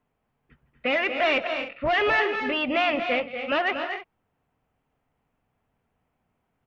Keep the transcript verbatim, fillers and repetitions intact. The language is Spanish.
Terry Peck fue malvinense más